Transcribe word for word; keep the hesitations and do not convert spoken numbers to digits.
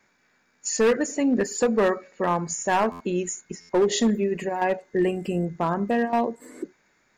Servicing the suburb from south-east is Ocean View Drive, linking Barnborough to